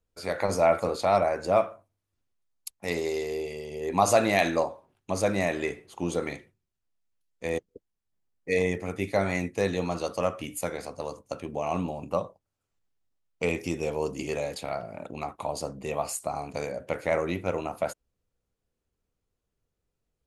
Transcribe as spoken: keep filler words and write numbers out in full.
sì, a Caserta, c'è la Reggia. E Masaniello, Masanielli, scusami. E, e praticamente lì ho mangiato la pizza che è stata la volta più buona al mondo. E ti devo dire, cioè, una cosa devastante, perché ero lì per una festa.